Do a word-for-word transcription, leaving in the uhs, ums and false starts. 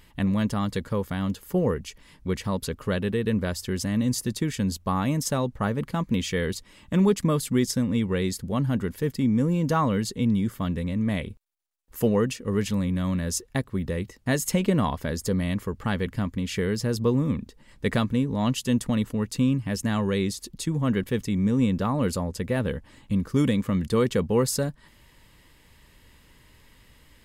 and went on to co-found Forge, which helps accredited investors and institutions buy and sell private company shares, and which most recently raised one hundred fifty million dollars in new funding in May. Forge, originally known as Equidate, has taken off as demand for private company shares has ballooned. The company, launched in twenty fourteen, has now raised two hundred fifty million dollars altogether, including from Deutsche Börse,